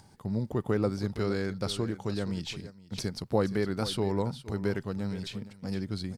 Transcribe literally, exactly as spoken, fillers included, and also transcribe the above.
Comunque quella ad esempio de, da soli o con gli amici, nel senso puoi bere da solo, puoi bere con gli amici, meglio di così.